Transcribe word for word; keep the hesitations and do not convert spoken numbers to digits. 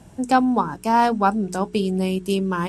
金華街搵唔到便利店買